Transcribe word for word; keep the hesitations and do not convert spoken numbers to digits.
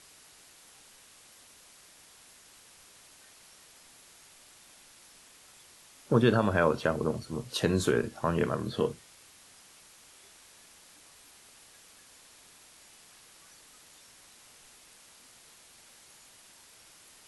我记得他们还有加那种什么潜水，好像也蛮不错的。